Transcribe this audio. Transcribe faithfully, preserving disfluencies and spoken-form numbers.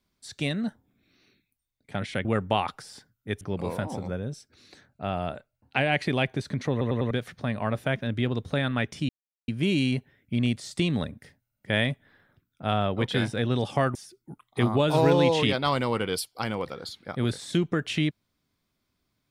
Skin, Counter-Strike Wear Box. It's Global oh. Offensive, that is. Uh, I actually like this controller a little bit for playing Artifact, and to be able to play on my T V, you need Steam Link, okay? Uh, which okay. is a little hard. It uh, was oh, really cheap. Yeah, now I know what it is. I know what that is. Yeah, it okay. was super cheap.